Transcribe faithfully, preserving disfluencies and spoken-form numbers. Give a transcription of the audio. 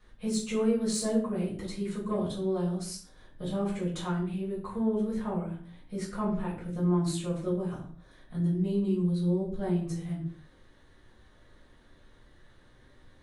His joy was so great that he forgot all else, but after a time he recalled with horror his compact with the monster of the well, and the meaning was all plain to him.